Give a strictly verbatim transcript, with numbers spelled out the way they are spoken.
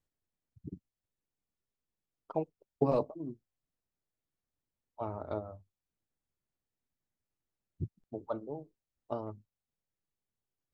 không phù hợp. À, ờ, một mình đúng không? Ờ,